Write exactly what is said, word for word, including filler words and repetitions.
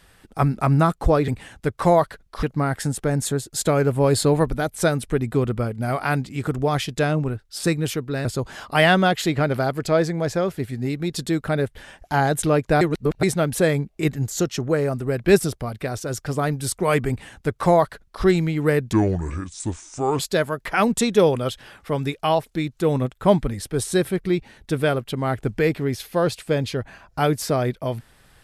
I'm I'm not quite the Cork Marks and Spencer's style of voiceover, but that sounds pretty good about now. And you could wash it down with a signature blend. So I am actually kind of advertising myself if you need me to do kind of ads like that. The reason I'm saying it in such a way on the Red Business Podcast is because I'm describing the Cork Creamy Red Donut. It's the first ever county donut from the Offbeat Donut Company, specifically developed to mark the bakery's first venture outside of